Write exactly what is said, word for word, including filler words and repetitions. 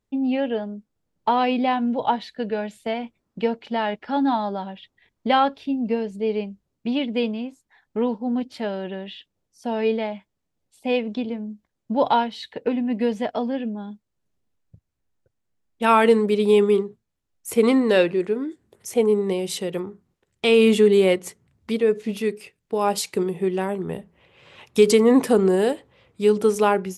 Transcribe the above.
Yarın ailem bu aşkı görse gökler kan ağlar. Lakin gözlerin bir deniz ruhumu çağırır. Söyle, sevgilim, bu aşk ölümü göze alır mı? Yarın bir yemin. Seninle ölürüm, seninle yaşarım. Ey Juliet, bir öpücük bu aşkı mühürler mi? Gecenin tanığı, yıldızlar bizi